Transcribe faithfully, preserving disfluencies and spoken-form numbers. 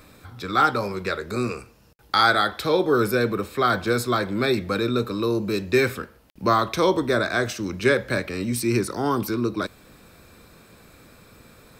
July don't even got a gun. All right, October is able to fly just like May, but it look a little bit different. But October got an actual jetpack, and you see his arms, it look like